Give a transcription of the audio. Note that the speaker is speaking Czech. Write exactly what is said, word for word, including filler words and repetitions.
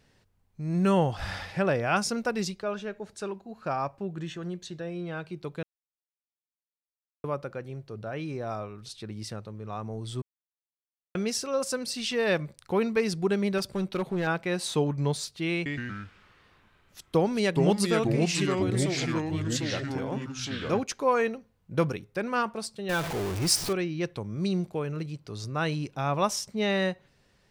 No, hele, já jsem tady říkal, že jako v celku chápu, když oni přidají nějaký token, tak ať jim to dají a prostě lidi si na tom vylámou zuby. Myslel jsem si, že Coinbase bude mít aspoň trochu nějaké soudnosti v tom, jak tom, moc jak velký shitcoin jsou ochotní přidat, jo? Dogecoin, dobrý, ten má prostě nějakou historii, je to meme coin, lidi to znají a vlastně